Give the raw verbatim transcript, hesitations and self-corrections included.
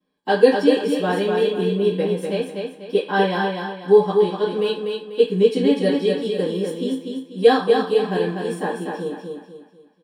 اگرچہ اس بارے میں علمی بحث ہے کہ آیا وہ حقیقت میں ایک نچلے درجے کی کنیز تھی یا ان کے حرم کی ساتھی تھی۔